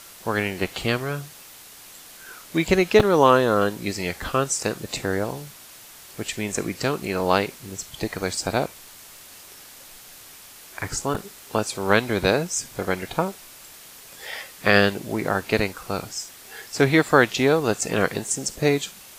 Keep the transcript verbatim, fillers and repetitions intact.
We're going to need a camera. We can again rely on using a constant material, which means that we don't need a light in this particular setup. Excellent. Let's render this with the render top. And we are getting close. So here for our geo, let's in our instance page,